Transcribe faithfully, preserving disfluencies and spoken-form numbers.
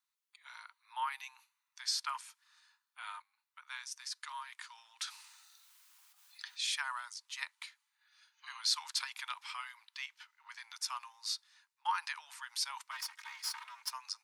uh, mining this stuff. Um, but there's this guy called Sharaz Jek, who was sort of taken up home deep within the tunnels, mined it all for himself basically, sitting on tons and